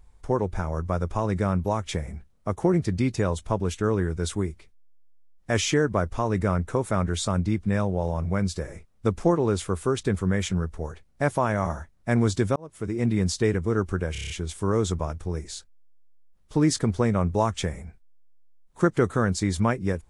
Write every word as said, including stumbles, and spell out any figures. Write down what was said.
portal powered by the Polygon blockchain, according to details published earlier this week. As shared by Polygon co-founder Sandeep Nailwal on Wednesday, the portal is for First Information Report (F I R) and was developed for the Indian state of Uttar Pradesh's Firozabad police. Police complaint on blockchain. Cryptocurrencies might yet